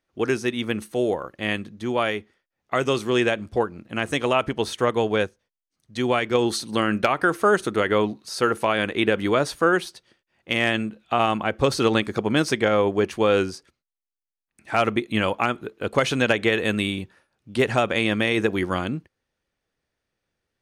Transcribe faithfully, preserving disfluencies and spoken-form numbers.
What is it even for? And do I, are those really that important? And I think a lot of people struggle with, do I go learn Docker first, or do I go certify on A W S first? And um, I posted a link a couple minutes ago, which was how to be, you know, I'm, a question that I get in the GitHub A M A that we run